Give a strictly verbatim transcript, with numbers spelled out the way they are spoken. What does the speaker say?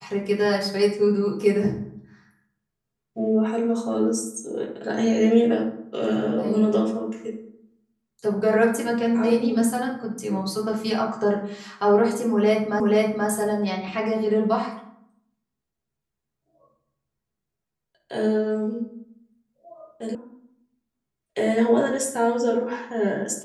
بحر كده شوية هدوء كده. ايوه حلوة خالص. لا هي جميلة آه، ايوه. ونظافة وكده. طب جربتي مكان تاني عاوزة. مثلا كنتي مبسوطة فيه اكتر، او رحتي مولات مولات مثلا، يعني حاجة غير البحر؟ آم، آه، هو انا لسه عاوزة اروح آه،